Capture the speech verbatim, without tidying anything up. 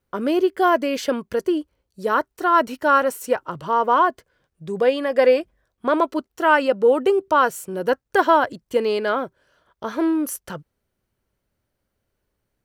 अमेरिकादेशं प्रति यात्राधिकारस्य अभावात् दुबैनगरे मम पुत्राय बोर्डिङ्ग् पास् न दत्तः इत्यनेन अहं स्तब्धः।